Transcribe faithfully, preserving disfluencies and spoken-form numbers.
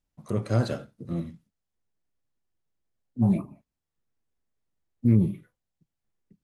그렇게 하자. 응. 응. 응.